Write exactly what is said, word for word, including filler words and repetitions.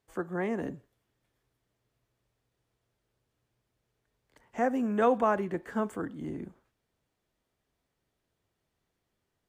for granted. Having nobody to comfort you.